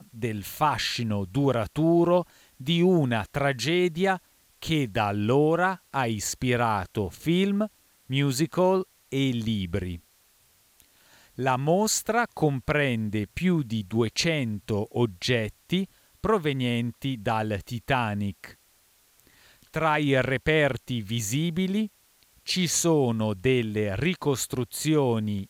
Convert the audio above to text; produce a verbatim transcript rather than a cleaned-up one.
del fascino duraturo di una tragedia che da allora ha ispirato film, musical e libri. La mostra comprende più di duecento oggetti provenienti dal Titanic. Tra i reperti visibili ci sono delle ricostruzioni